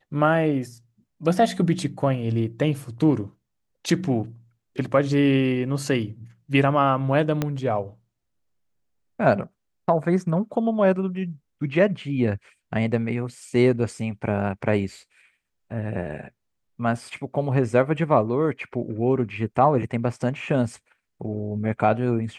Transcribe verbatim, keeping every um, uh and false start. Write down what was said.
Mas você acha que o Bitcoin ele tem futuro? Tipo, ele pode, não sei, virar uma moeda mundial. Cara, talvez não como moeda do, di- do dia a dia. Ainda é meio cedo, assim, para para isso. É, mas, tipo, como reserva de valor, tipo, o ouro digital, ele tem bastante chance. O mercado